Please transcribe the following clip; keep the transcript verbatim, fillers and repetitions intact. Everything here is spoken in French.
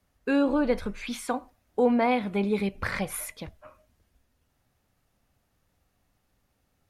Heureux d'être puissant, Omer délirait presque.